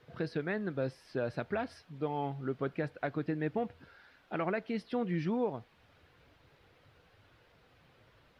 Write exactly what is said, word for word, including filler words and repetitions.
après semaine bah, sa, sa place dans le podcast À côté de mes pompes. Alors la question du jour,